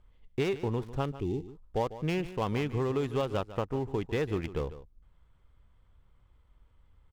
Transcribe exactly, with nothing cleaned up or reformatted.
এই অনুষ্ঠানটো পত্নীৰ স্বামীৰ ঘৰলৈ যোৱা যাত্ৰাটোৰ সৈতে জড়িত।